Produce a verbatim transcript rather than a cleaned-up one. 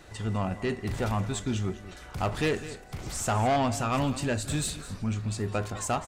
tirer dans la tête et de faire un peu ce que je veux. Après, ça, rend, ça ralentit l'astuce. Moi, je ne vous conseille pas de faire ça.